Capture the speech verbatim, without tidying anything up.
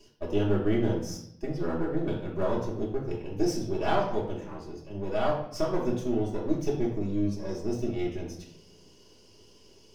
At the under agreements, things are under agreement and relatively quickly. And this is without open houses and without some of the tools that we typically use as listing agents to